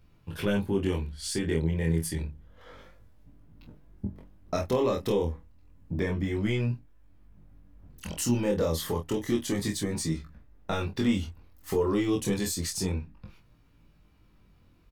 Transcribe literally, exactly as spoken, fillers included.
climb podium, say they win anything. At all at all, them be win two medals for Tokyo twenty twenty and three for Rio twenty sixteen.